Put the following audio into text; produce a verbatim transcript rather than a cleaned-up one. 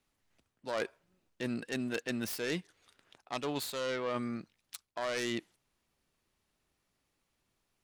like in in the in the sea, and also um, I